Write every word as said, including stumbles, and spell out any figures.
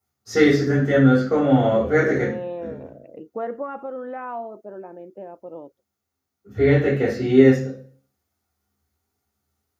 Sí, sí te entiendo. Es como, fíjate que Porque el cuerpo va por un lado, pero la mente va por otro. fíjate que así es.